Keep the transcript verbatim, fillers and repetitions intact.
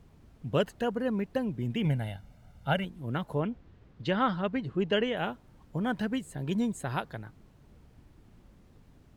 ᱵᱟᱛᱷᱴᱟᱵ ᱨᱮ ᱢᱤᱫᱴᱟᱝ ᱵᱤᱸᱫᱤ ᱢᱮᱱᱟᱭᱟ ᱟᱨ ᱤᱧ ᱚᱱᱟ ᱠᱷᱚᱱ ᱡᱟᱦᱟᱸ ᱦᱟᱹᱵᱤᱡ ᱦᱩᱭ ᱫᱟᱲᱮᱭᱟᱜᱼᱟ ᱚᱱᱟ ᱫᱷᱟᱹᱵᱤᱡ ᱥᱟᱺᱜᱤᱧᱤᱧ ᱥᱟᱦᱟᱜ ᱠᱟᱱᱟ ᱾